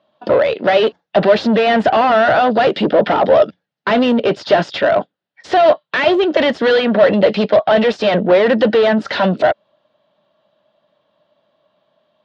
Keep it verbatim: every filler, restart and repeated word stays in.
operate, right? Abortion bans are a white people problem. I mean, it's just true. So I think that it's really important that people understand, where did the bans come from?